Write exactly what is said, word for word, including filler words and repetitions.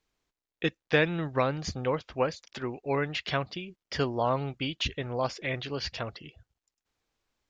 It then runs northwest through Orange County to Long Beach in Los Angeles County.